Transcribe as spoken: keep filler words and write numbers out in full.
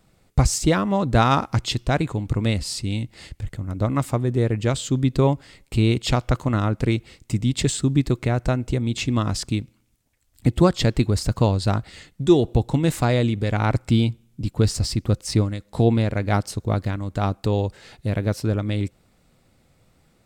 passiamo da accettare i compromessi, perché una donna fa vedere già subito che chatta con altri, ti dice subito che ha tanti amici maschi e tu accetti questa cosa, dopo come fai a liberarti di questa situazione? Come il ragazzo qua che ha notato, il ragazzo della mail